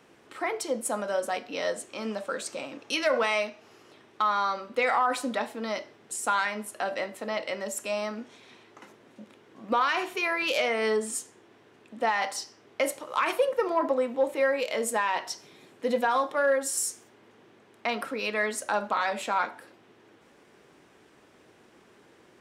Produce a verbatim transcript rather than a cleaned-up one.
printed some of those ideas in the first game. Either way, um, there are some definite signs of Infinite in this game. My theory is that, it's, I think the more believable theory is that the developers and creators of BioShock